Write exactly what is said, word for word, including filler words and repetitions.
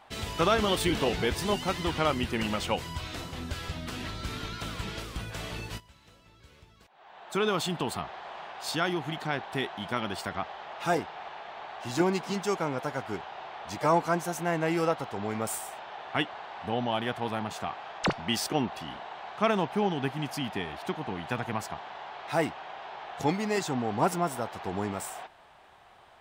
ただいまのシュートを別の角度から見てみましょう。それでは新藤さん、試合を振り返っていかがでしたか？はい、非常に緊張感が高く時間を感じさせない内容だったと思います。はい、どうもありがとうございました。ビスコンティ、彼の今日の出来について一言いただけますか？はい、コンビネーションもまずまずだったと思います。